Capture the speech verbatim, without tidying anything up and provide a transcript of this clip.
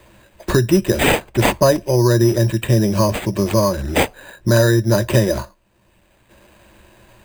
Perdiccas, despite already entertaining hostile designs, married Nicaea.